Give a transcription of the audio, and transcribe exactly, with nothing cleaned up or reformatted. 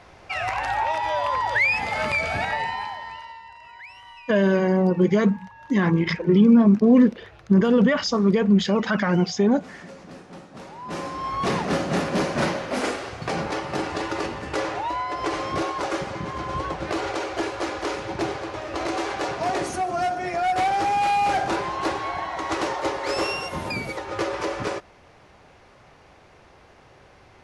آه بجد يعني خلينا نقول ان ده اللي بيحصل بجد، مش هنضحك على نفسنا.